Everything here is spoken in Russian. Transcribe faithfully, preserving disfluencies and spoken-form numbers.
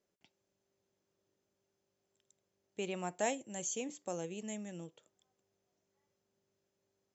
перемотай на семь с половиной минут